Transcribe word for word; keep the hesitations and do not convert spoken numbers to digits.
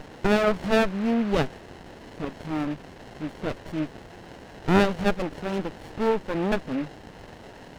I'll have you yet, said Tom, through set teeth. I haven't trained at school for nothing.